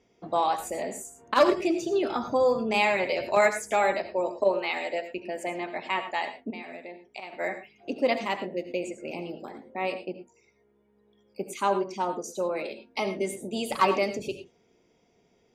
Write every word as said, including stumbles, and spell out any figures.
bosses. I would continue a whole narrative or start a whole narrative because I never had that narrative ever. It could have happened with basically anyone, right? It, it's how we tell the story. And this, these identifications